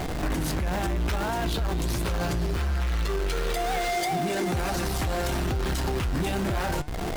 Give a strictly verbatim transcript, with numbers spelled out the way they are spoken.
Пускай, пожалуйста. Мне нравится, мне нравится.